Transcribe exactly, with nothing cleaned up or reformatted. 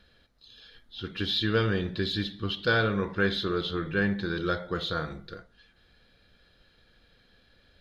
Successivamente si spostarono presso la sorgente dell'Acqua Santa.